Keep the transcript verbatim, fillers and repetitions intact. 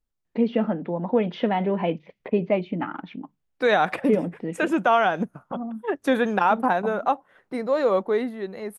可以选很多吗？或者你吃完之后还可以再去拿，是吗？对啊，肯这定，种姿势？这是当然的，哦，就是你拿盘子哦，哦，顶多有个规矩，那